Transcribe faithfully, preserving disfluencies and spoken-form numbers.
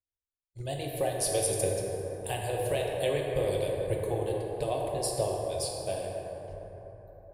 Many friends visited, and her friend Eric Burdon recorded Darkness, Darkness there.